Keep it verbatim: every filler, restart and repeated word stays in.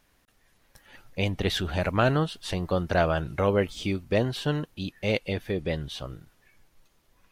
Entre sus hermanos se encontraban Robert Hugh Benson y E. F. Benson.